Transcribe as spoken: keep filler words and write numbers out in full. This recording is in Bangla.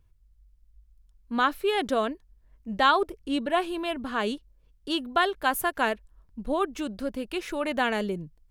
মাফিয়া ডন দাউদ ইব্রাহিমের ভাই ইকবাল কাসকার ভোটযুদ্ধ থেকে সরে দাঁড়ালেন।